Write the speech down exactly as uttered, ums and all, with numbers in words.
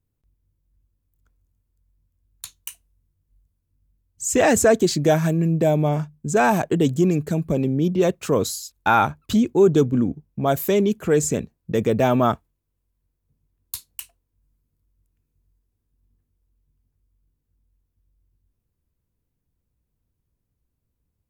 Sai a sake shiga hannun dama za a haɗu da ginin kamfanin Media Trust a P O W Mafeani Crescent daga dama.